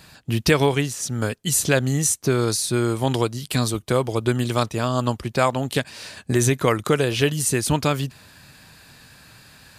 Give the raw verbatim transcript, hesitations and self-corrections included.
du terrorisme islamiste ce vendredi quinze octobre deux mille vingt et un. Un an plus tard, donc, les écoles, collèges et lycées sont invités